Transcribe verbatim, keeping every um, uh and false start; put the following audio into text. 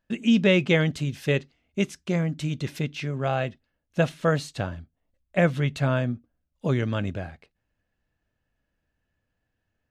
The eBay Guaranteed Fit, it's guaranteed to fit your ride the first time, every time, or your money back.